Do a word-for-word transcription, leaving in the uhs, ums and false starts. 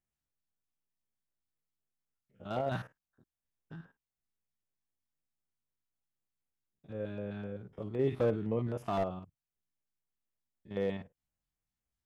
اه. آه، طب ايه، طيب المهم نسعى. ايه؟